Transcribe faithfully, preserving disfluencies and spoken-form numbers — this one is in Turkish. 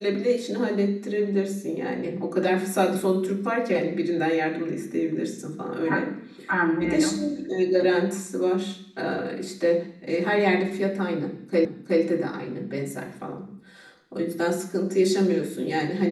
bile işini hallettirebilirsin yani. O kadar sağda solda Türk var ki hani birinden yardım da isteyebilirsin falan öyle. Bir de şey e, garantisi var. Ee, işte e, her yerde fiyat aynı, kal- kalite de aynı, benzer falan. O yüzden sıkıntı yaşamıyorsun yani